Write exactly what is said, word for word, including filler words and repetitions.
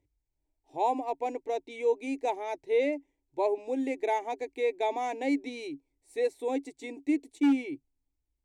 हम अपन प्रतियोगीक हाथे बहुमूल्य ग्राहककेँ गमा नहि दी से सोचि चिन्तित छी।